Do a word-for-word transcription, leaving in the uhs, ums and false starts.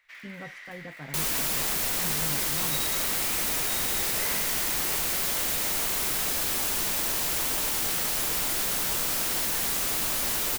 見学会だからみたいな感じなのかな。